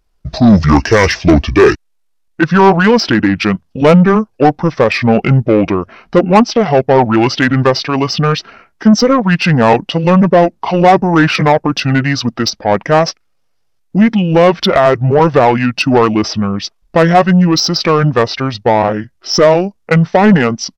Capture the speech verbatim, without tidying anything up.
Improve your cash flow today. If you're a real estate agent, lender, or professional in Boulder that wants to help our real estate investor listeners, consider reaching out to learn about collaboration opportunities with this podcast. We'd love to add more value to our listeners by having you assist our investors buy, sell, and finance